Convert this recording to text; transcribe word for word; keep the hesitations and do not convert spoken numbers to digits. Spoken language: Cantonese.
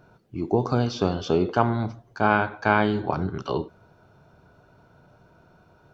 如果佢喺上水金嘉街搵唔到